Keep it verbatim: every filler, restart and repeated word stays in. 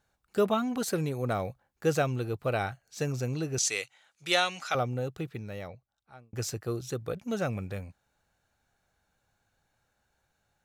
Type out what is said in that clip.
गोबां बोसोरनि उनाव गोजाम लोगोफोरा जोंजों लोगोसे ब्याम खालामनो फैफिन्नायाव आं गोसोखौ जोबोद मोजां मोनदों।